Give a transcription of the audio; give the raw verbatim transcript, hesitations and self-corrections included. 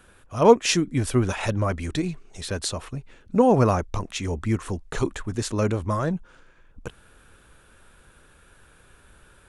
"I won't shoot you through the head, my beauty," he said softly, "nor will I puncture your beautiful coat with this load of mine. But